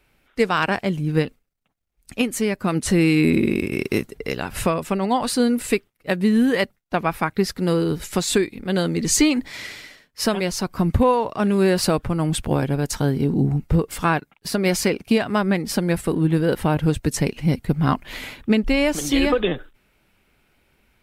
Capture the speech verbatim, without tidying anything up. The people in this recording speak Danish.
det var der alligevel. Indtil jeg kom til, eller for, for nogle år siden fik at vide, at der var faktisk noget forsøg med noget medicin, som ja. jeg så kom på, og nu er jeg så på nogle sprøjter hver tredje uge, på, fra, som jeg selv giver mig, men som jeg får udleveret fra et hospital her i København. Men det jeg men siger... det?